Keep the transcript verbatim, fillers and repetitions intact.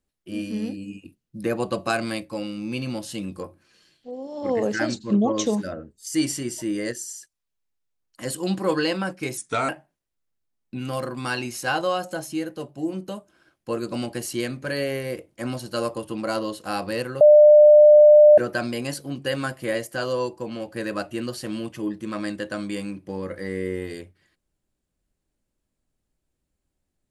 Ujú. y debo toparme con mínimo cinco, porque Oh, eso están es por todos mucho. lados. Sí, sí, sí, es, es un problema que está normalizado hasta cierto punto, porque como que siempre hemos estado acostumbrados a verlo, pero también es un tema que ha estado como que debatiéndose mucho últimamente también por, eh,